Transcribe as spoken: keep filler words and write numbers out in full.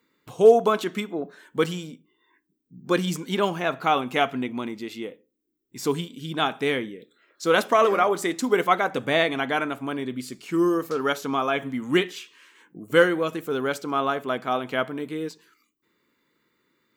a whole bunch of people, but he, but he's he don't have Colin Kaepernick money just yet, so he he not there yet. So that's probably yeah. what I would say too. But if I got the bag and I got enough money to be secure for the rest of my life and be rich, very wealthy for the rest of my life, like Colin Kaepernick is,